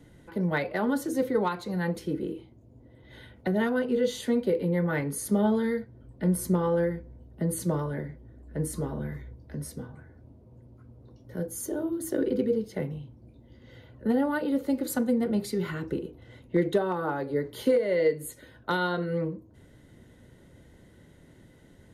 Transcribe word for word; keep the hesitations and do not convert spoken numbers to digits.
and white, almost as if you're watching it on T V. And then I want you to shrink it in your mind, smaller and smaller and smaller and smaller and smaller. Till it's so, so itty bitty tiny. And then I want you to think of something that makes you happy. Your dog, your kids, um,